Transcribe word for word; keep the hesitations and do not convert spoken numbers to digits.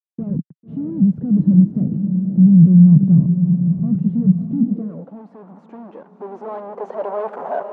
Well, she only discovered her mistake, the woman being knocked off, after she had stooped down close over the stranger, who was lying with his head away from her.